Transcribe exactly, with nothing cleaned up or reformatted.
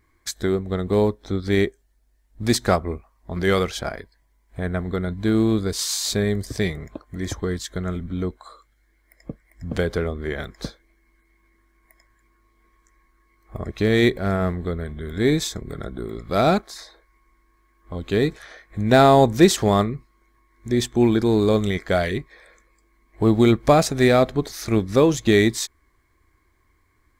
two, I'm gonna go to the this couple on the other side, and I'm gonna do the same thing. This way it's gonna look better on the end. Okay, I'm gonna do this, I'm gonna do that. Okay, now this one, this poor little lonely guy, we will pass the output through those gates